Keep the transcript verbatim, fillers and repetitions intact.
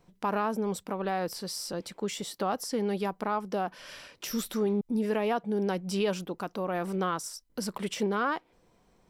по-разному справляются с текущей ситуацией, но я, правда, чувствую невероятную надежду, которая в нас заключена.